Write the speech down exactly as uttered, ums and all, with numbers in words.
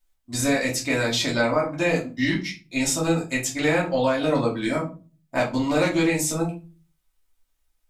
bize etki eden şeyler var. Bir de büyük insanın etkileyen olaylar olabiliyor. Yani bunlara göre insanın